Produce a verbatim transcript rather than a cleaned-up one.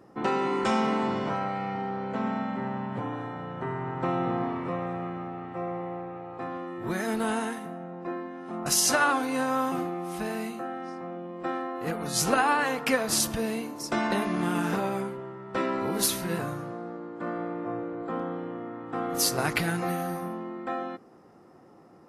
When I, I saw your face, it was like a space in my heart was filled. It's like I knew